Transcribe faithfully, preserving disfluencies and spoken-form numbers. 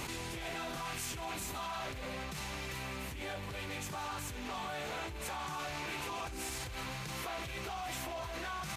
Generationswahl. Wir bringen Spaß in euren Tag mit uns. Verliebt euch vor Nacht.